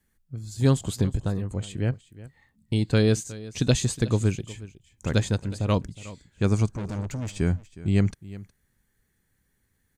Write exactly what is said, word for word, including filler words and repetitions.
w związku z tym pytaniem właściwie. I to jest, czy da się z tego wyżyć? Tak. Czy da się na tym zarobić? Ja zawsze odpowiadam, oczywiście. Jem